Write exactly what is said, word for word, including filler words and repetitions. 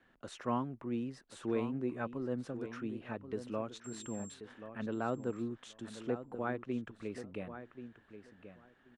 A strong breeze swaying the upper limbs of the tree had dislodged the stones and allowed the roots to slip quietly into place again.